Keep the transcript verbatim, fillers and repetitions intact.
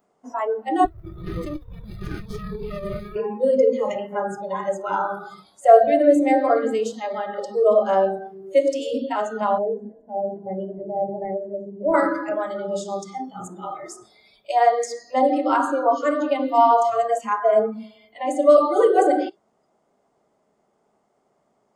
find another we really didn't have any funds for that as well. So through the Miss America organization, I won a total of fifty thousand dollars of money, and then when I was in New York, I won an additional ten thousand dollars. And many people asked me, well, how did you get involved? How did this happen? And I said, well, it really wasn't